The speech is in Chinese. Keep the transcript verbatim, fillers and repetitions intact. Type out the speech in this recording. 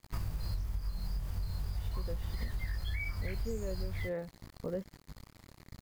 是的，是的。哎，这个就是我的